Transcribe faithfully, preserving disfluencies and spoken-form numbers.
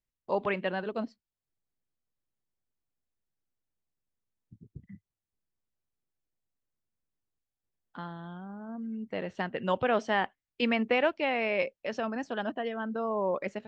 ¿O por internet lo conoces? Ah, interesante. No, pero o sea, y me entero que, o sea, un venezolano está llevando ese